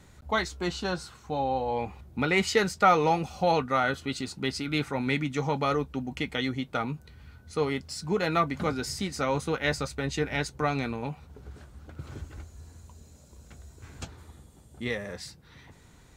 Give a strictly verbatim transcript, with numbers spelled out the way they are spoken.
Quite spacious for Malaysian style long haul drives, which is basically from maybe Johor Bahru to Bukit Kayu Hitam. So it's good enough because the seats are also air suspension, air sprung and all. Yes.